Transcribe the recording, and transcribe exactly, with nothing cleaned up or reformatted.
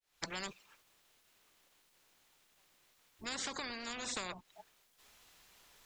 parlano. Non so come, non lo so.